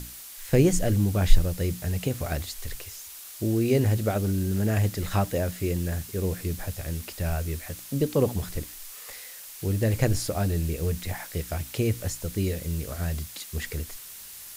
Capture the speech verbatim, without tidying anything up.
فيسأل مباشرة طيب أنا كيف أعالج التركيز؟ وينهج بعض المناهج الخاطئة في أنه يروح يبحث عن كتاب، يبحث بطرق مختلفة. ولذلك هذا السؤال اللي أوجه حقيقة، كيف أستطيع أني أعالج مشكلة